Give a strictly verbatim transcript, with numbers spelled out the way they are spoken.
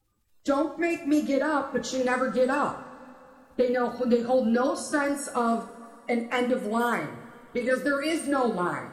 don't make me get up, but you never get up. They know they hold no sense of an end of line because there is no line.